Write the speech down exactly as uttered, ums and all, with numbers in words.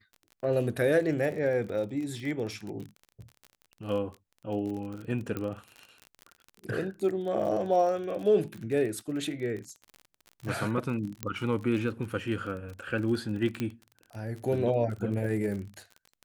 انا متهيألي النهائي هيبقى بي اس جي برشلونة. اه، او انتر بقى. انتر ما, ما ما- ممكن، جايز، كل شيء جايز. بس عامة برشلونة وبي اس جي هتكون فشيخة. تخيل لويس انريكي في هيكون اه هيكون الموسم ده. نهائي جامد.